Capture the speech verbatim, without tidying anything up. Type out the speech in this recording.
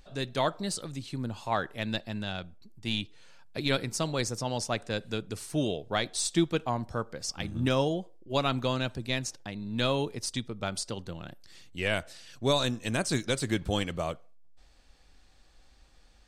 The darkness of the human heart and the and the the you know, in some ways that's almost like the the the fool, right? Stupid on purpose. Mm-hmm. I know what I'm going up against. I know it's stupid, but I'm still doing it. Yeah. Well, and and that's a that's a good point about